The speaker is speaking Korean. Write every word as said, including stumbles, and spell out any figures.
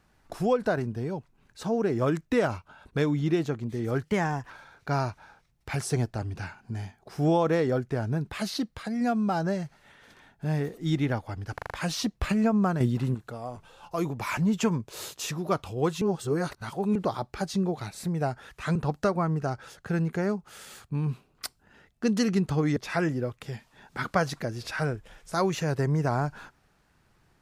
구월 달인데요. 서울에 열대야, 매우 이례적인데 열대야가 발생했답니다. 네, 구월에 열대야는 팔십팔 년 만에 일이라고 합니다. 팔십팔 년 만에 일이니까 아이고 많이 좀 지구가 더워지고서야 나공일도 아파진 것 같습니다. 당 덥다고 합니다. 그러니까요, 음, 끈질긴 더위에 잘 이렇게 막바지까지 잘 싸우셔야 됩니다.